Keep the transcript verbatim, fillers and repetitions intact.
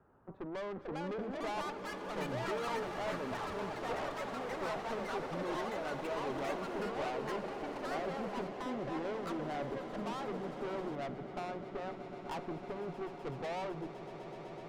To loan to Mid-South and Bill Evans from Central Committee and our driver right to the browser. As you can see here, we have the key signature, we have the timestamp. I can change this to bar